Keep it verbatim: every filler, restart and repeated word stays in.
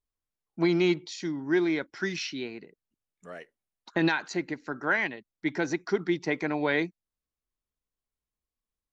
we need to really appreciate it. Right. And not take it for granted, because it could be taken away